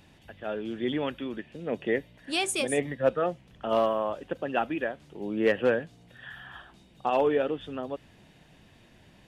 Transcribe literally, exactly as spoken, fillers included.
अच्छा, you really want to listen? Okay. Yes, yes. मैंने एक लिखा था, इट्स अ पंजाबी रैप, तो ये ऐसा है, आओ यारो सुना मत